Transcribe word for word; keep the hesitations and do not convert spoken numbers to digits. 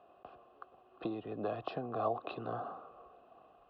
передача галкина